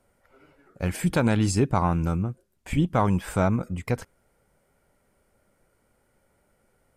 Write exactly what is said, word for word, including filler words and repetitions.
Elle fut analysée par un homme, puis par une femme du quatrième.